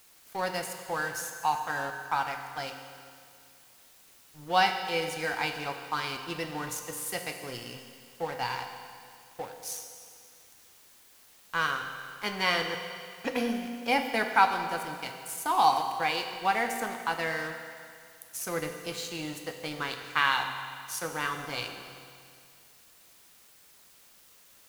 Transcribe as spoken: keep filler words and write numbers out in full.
for this course offer product, like what is your ideal client even more specifically for that course? Um, and then if their problem doesn't get solved, right, what are some other sort of issues that they might have surrounding